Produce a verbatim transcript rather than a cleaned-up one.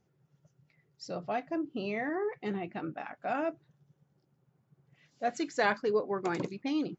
So if I come here and I come back up, that's exactly what we're going to be painting.